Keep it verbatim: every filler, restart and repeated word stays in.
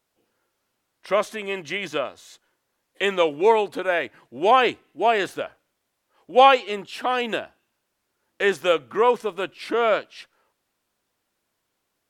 Trusting in Jesus in the world today. Why? Why is that? Why in China is the growth of the church